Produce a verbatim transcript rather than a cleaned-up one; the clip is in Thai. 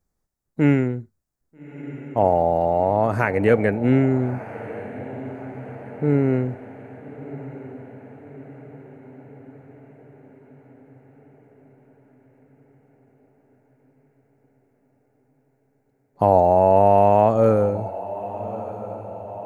อืมอ๋อห่างกันเยอะเหมือนกันอืมอืมอ๋อเออ